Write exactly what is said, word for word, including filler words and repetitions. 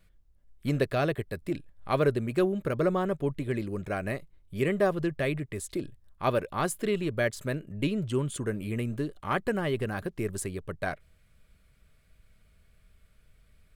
இந்த காலகட்டத்தில், அவரது மிகவும் பிரபலமான போட்டிகளில் ஒன்றான இரண்டாவது டைட் டெஸ்டில் அவர் ஆஸ்திரேலிய பேட்ஸ்மேன் டீன் ஜோன்ஸுடன் இணைந்து ஆட்ட நாயகனாக தேர்வு செய்யப்பட்டார்.